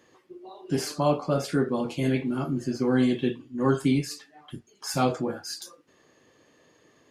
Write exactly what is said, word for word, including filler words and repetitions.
This small cluster of volcanic mountains is oriented northeast to southwest.